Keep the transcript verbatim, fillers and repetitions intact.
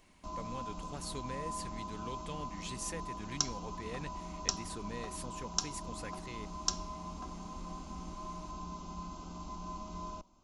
Pas moins de trois sommets, celui de l'OTAN, du G sept et de l'Union européenne, des sommets sans surprise consacrés